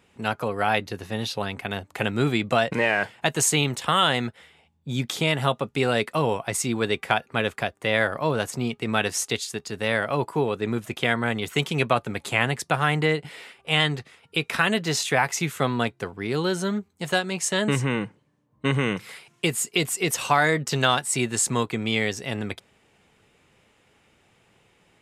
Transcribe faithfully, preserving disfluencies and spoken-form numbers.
not go ride to the finish line kind of kind of movie. But yeah. at the same time, you can't help but be like, oh, I see where they cut, might have cut there. Oh, that's neat. They might have stitched it to there. Oh, cool. They moved the camera, and you're thinking about the mechanics behind it. And it kind of distracts you from like the realism, if that makes sense. Mm-hmm. Mm-hmm. It's, it's, it's hard to not see the smoke and mirrors and the mechanics.